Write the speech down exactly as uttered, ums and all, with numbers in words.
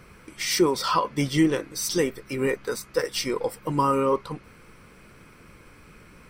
It shows how vigilant the slaves erected the statue of Amarillo to